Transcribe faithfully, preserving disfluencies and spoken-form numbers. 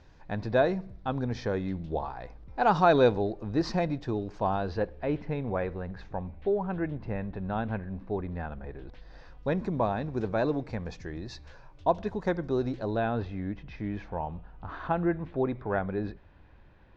And today I'm going to show you why. At a high level, this handy tool fires at eighteen wavelengths from four hundred ten to nine hundred forty nanometers. When combined with available chemistries, optical capability allows you to choose from one hundred forty parameters.